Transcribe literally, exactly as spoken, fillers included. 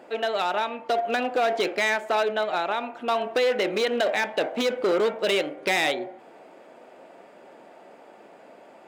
នៅអារម្មណ៍ទុកហ្នឹងក៏ជាការសោយនៅអារម្មណ៍ក្នុងពេលដែលមាននៅអត្តភាពcủaរូបរាងកាយ